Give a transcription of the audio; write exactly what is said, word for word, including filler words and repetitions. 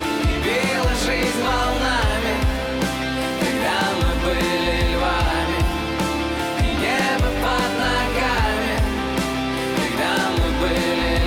Била жизнь волнами, когда мы были львами, и небо под ногами, когда мы были